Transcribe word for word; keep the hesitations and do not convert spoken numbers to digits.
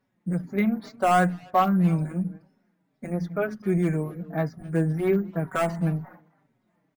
The film starred Paul Newman in his first studio role as Basil the Craftsman.